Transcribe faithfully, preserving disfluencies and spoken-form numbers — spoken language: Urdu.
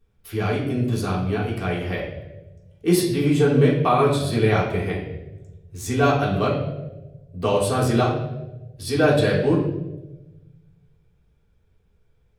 فیائی انتظامیہ اکائی ہے۔ اس ڈویژن میں پانچ ضلع آتے ہیں: ضلع الور، دوسہ ضلع، ضلع جے پور